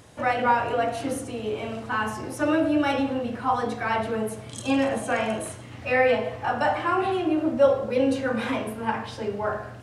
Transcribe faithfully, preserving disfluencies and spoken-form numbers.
Write about electricity in classes. Some of you might even be college graduates in a science area, uh, but how many of you have built wind turbines that actually work?